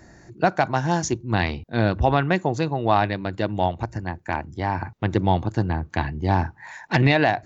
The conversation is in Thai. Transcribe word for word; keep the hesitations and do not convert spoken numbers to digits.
แล้วกลับมาห้าสิบใหม่เออพอมันไม่คงเส้นคงวาเนี่ยมันจะมองพัฒนาการยากมันจะมองพัฒนาการยากอันนี้แหละ